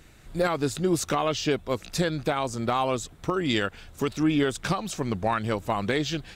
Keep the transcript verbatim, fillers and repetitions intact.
Now, this new scholarship of ten thousand dollars per year for three years comes from the Barnhill Foundation